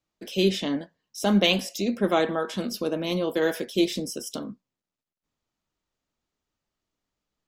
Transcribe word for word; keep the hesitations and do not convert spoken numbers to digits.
verification, some banks do provide merchants with a manual verification system.